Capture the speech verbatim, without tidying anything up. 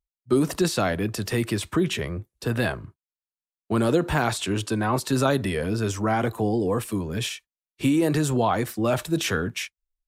Booth decided to take his preaching to them. When other pastors denounced his ideas as radical or foolish, he and his wife left the church